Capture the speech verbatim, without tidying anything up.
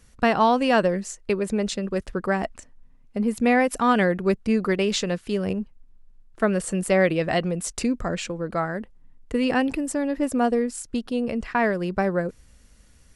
By all the others, it was mentioned with regret, and his merits honored with due gradation of feeling, from the sincerity of Edmund's too partial regard, to the unconcern of his mother's speaking entirely by rote.